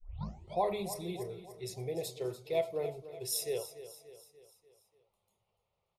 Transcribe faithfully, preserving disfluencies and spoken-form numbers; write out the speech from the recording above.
Party's leader is Minister Gebran Bassil.